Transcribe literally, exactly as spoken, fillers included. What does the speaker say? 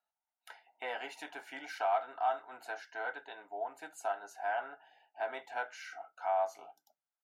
Er richtete viel Schaden an und zerstörte den Wohnsitz seines Herrn Hermitage Castle.